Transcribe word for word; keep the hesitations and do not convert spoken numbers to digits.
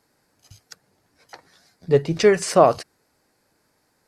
The teacher thought.